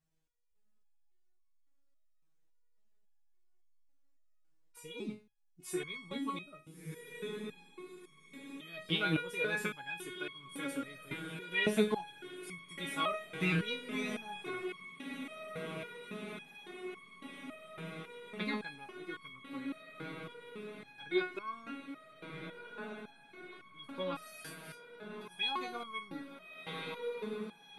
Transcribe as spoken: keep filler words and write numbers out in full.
Sí, se ve muy bonito. Me imagino la música debe ser bacán si está con feo sonido. Debe ser como sintetizador terrible. Hay que buscarlo, hay que buscarlo. Arriba está. Como feo que acabo de ver.